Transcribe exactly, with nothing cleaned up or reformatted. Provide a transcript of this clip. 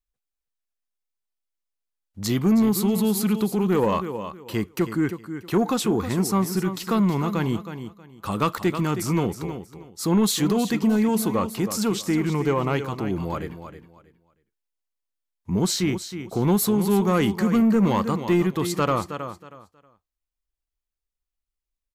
自分の想像するところでは、結局、教科書を編纂する期間の中に、科学的な頭脳と、その主導的な要素が欠如しているのではないかと思われる。もし、この想像が幾分でも当たっているとしたら、